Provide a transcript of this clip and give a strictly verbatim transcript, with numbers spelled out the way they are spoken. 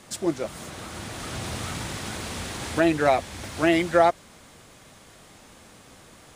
This one's a raindrop. Raindrop.